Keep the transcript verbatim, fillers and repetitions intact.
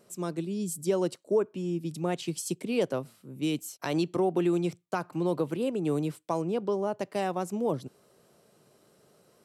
смогли сделать копии ведьмачьих секретов, ведь они пробыли у них так много времени, у них вполне была такая возможность.